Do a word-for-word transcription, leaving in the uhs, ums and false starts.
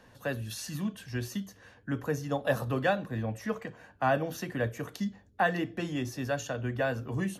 Presse du six août, je cite, le président Erdogan, président turc, a annoncé que la Turquie allait payer ses achats de gaz russe